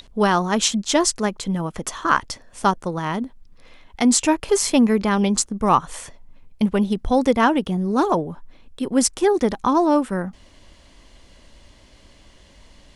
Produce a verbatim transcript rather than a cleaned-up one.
"Well, I should just like to know if it's hot," thought the lad, and struck his finger down into the broth, and when he pulled it out again, lo! it was gilded all over.